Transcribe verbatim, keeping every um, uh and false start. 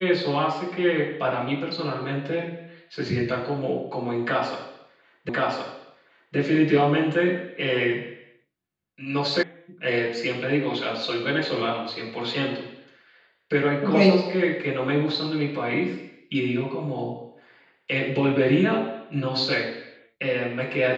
Eso hace que para mí personalmente se sienta como, como en casa, de casa. Definitivamente, eh, no sé, eh, siempre digo, o sea, soy venezolano, cien por ciento, pero hay cosas Okey. que, que no me gustan de mi país y digo como, eh, volvería, no sé, eh, me quedaría